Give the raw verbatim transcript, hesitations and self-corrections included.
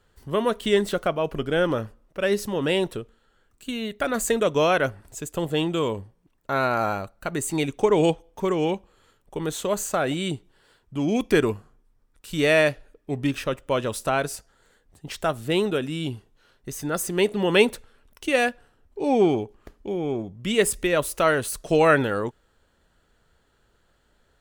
Vamos aqui, antes de acabar o programa, para esse momento que tá nascendo agora. Vocês estão vendo a cabecinha, ele coroou, coroou, começou a sair do útero, que é o Big Shot Pod All Stars. A gente tá vendo ali esse nascimento no momento, que é o, o B S P All Stars Corner.